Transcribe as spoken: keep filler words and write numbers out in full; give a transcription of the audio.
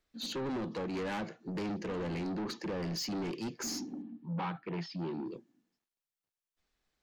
su notoriedad dentro de la industria del cine X va creciendo.